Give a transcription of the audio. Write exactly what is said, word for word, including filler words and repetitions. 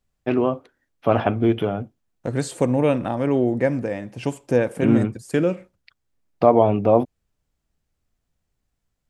حلوة، فأنا حبيته يعني. كريستوفر نولان اعماله جامده يعني. انت شفت فيلم امم انترستيلر؟ طبعا ده